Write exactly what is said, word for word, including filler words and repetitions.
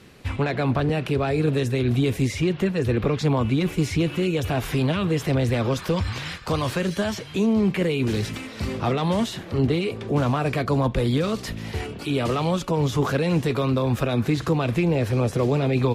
Una campaña que va a ir desde el diecisiete, desde el próximo diecisiete y hasta final de este mes de agosto, con ofertas increíbles. Hablamos de una marca como Peugeot y hablamos con su gerente, con don Francisco Martínez, nuestro buen amigo.